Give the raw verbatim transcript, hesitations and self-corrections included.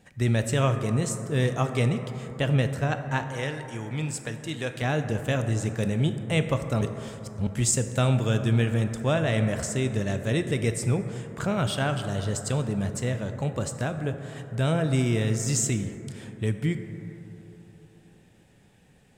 des matières euh, organiques permettra à elles et aux municipalités locales de faire des économies importantes. Depuis septembre deux mille vingt-trois, la M R C de la Vallée de la Gatineau prend en charge la gestion des matières compostables dans les I C I. Le but